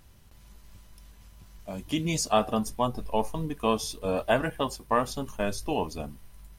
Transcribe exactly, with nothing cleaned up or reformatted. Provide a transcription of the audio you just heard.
Uh, kidneys are transplanted often because uh, every healthy person has two of them.